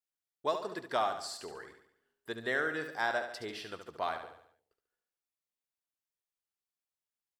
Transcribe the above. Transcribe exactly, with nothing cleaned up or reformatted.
Welcome to God's Story, the narrative adaptation of the Bible.